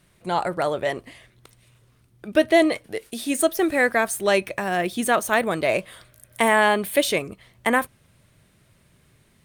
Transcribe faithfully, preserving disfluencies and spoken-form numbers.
not irrelevant. But then he slips in paragraphs like uh, he's outside one day and fishing. And after